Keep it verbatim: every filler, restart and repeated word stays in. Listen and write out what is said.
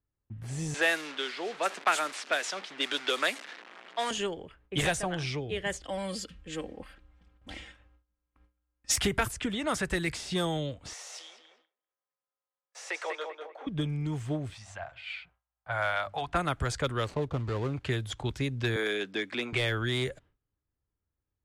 dizaine de jours. Vote par anticipation qui débute demain. onze jours. Il reste onze jours. Il reste onze jours. Ouais. Ce qui est particulier dans cette élection-ci, c'est qu'on a beaucoup de nouveaux visages. Euh, autant dans Prescott-Russell-Cumberland que du côté de, de Glengarry.